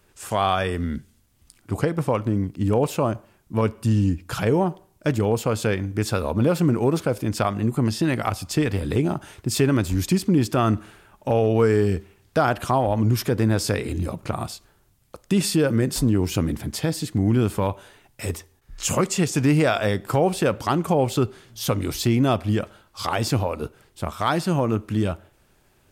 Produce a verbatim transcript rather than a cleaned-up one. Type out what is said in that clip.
fra øhm, lokalbefolkningen i Hjortshøj, hvor de kræver, at Hjortshøj-sagen bliver taget op. Man laver simpelthen en underskriftindsamling. Nu kan man simpelthen ikke acceptere det her længere. Det sender man til justitsministeren, og øh, der er et krav om, at nu skal den her sag endelig opklares. Og det ser Mensen jo som en fantastisk mulighed for at trykteste det her korps her, brandkorpset, som jo senere bliver rejseholdet. Så rejseholdet bliver